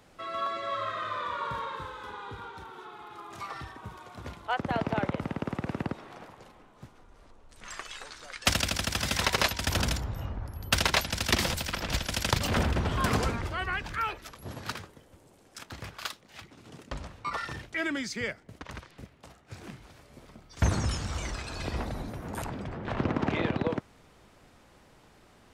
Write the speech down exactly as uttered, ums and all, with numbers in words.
Hostile target. Thermite out! Enemies here!